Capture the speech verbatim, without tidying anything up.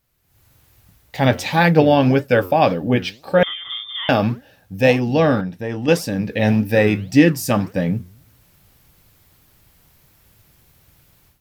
kind of tagged along with their father, which credit them. They learned, they listened, and they did something